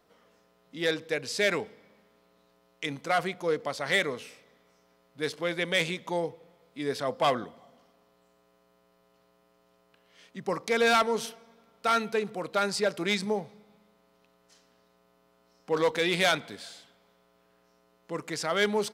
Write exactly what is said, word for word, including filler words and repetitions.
y el tercero en tráfico de pasajeros después de México y de Sao Paulo. ¿Y por qué le damos tanta importancia al turismo? Por lo que dije antes, porque sabemos